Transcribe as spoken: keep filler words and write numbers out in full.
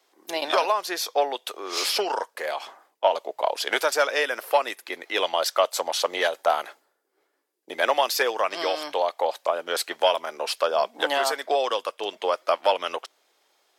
niin jolla on siis ollut surkea alkukausi. Nythän siellä eilen fanitkin ilmaisi katsomassa mieltään nimenomaan seuran mm. johtoa kohtaan ja myöskin valmennusta. Ja, ja kyllä se niin kuin oudolta tuntuu, että valmennukset